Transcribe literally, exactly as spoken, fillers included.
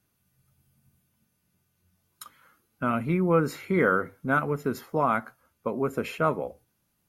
Now he was here not with his flock, but with a shovel.